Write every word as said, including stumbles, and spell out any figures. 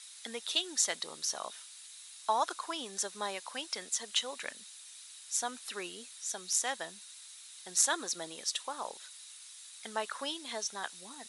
And the king said to himself, "All the queens of my acquaintance have children, some three, some seven, and some as many as twelve, and my queen has not one.